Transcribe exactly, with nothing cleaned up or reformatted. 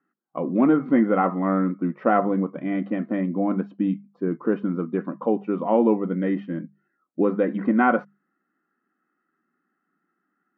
Uh, one of the things that I've learned through traveling with the AND campaign, going to speak to Christians of different cultures all over the nation, was that you cannot